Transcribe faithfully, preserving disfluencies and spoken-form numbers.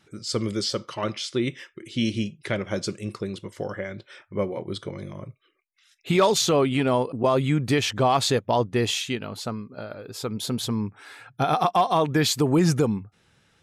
some of this subconsciously. He he kind of had some inklings beforehand about what was going on. He also, you know, while you dish gossip, I'll dish, you know, some, uh, some, some, some, uh, I'll dish the wisdom